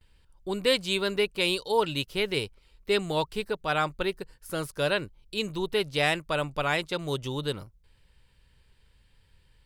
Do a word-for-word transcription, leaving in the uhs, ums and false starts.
उं'दे जीवन दे केईं होर लिखे दे ते मौखिक पारंपरिक संस्करण हिंदू ते जैन परंपराएं च मजूद न।